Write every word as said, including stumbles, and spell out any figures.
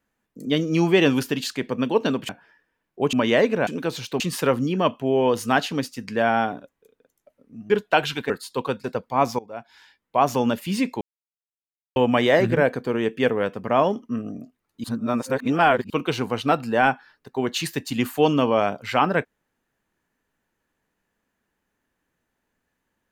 Я не уверен в исторической подноготной, но почему? Очень моя игра, мне кажется, что очень сравнима по значимости для игр, так же, как и только это пазл, да, пазл на физику. То моя mm-hmm. игра, которую я первый отобрал, и, на только же важна для такого чисто телефонного жанра.